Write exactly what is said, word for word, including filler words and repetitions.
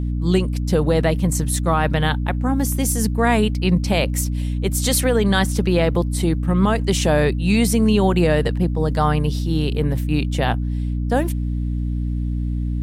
link to where they can subscribe. And I, I promise this is great in text. It's just really nice to be able to promote the show using the audio that people are going to hear in the future. Don't